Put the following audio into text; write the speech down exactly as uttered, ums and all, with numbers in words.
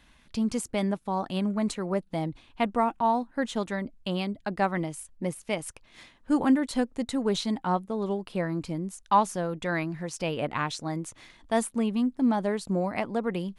To spend the fall and winter with them had brought all her children and a governess, Miss Fisk, who undertook the tuition of the little Carringtons, also during her stay at Ashlands, thus leaving the mothers more at liberty